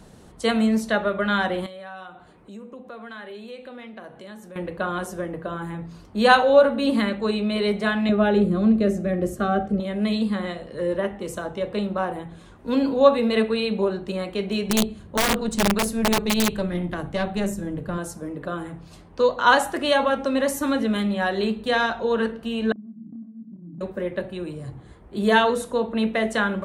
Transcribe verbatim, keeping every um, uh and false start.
चाहे हम इंस्टा पे बना रहे हैं या यूट्यूब पे बना रहे हैं, ये कमेंट आते हैं हस्बैंड कहाँ हस्बैंड कहाँ है, या और भी हैं कोई मेरे जानने वाली हैं उनके हस्बैंड साथ नहीं है नहीं है रहते साथ या कई बार हैं, उन वो भी मेरे को यही बोलती हैं कि दीदी और कुछ नहीं बस वीडियो पे यही कमेंट आते हैं आपके हस्बैंड कहाँ हस्बैंड कहाँ है। तो आज तक यह बात तो मेरे समझ में नहीं आ रही, क्या औरत की ऊपर टकी हुई है या उसको अपनी पहचान